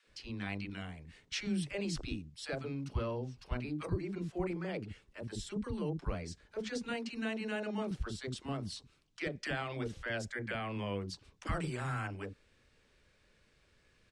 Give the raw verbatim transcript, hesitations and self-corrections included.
nineteen ninety-nine. Choose any speed, seven, twelve, twenty, or even forty meg at the super low price of just nineteen ninety-nine a month for six months. Get down with faster downloads. Party on with